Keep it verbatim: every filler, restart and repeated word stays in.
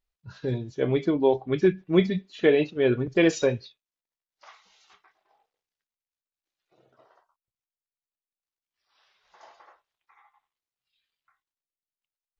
Isso é muito louco, muito, muito diferente mesmo, muito interessante.